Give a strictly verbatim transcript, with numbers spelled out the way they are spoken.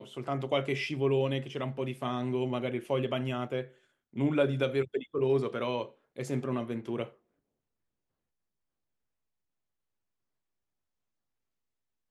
soltanto qualche scivolone, che c'era un po' di fango, magari foglie bagnate, nulla di davvero pericoloso, però è sempre un'avventura.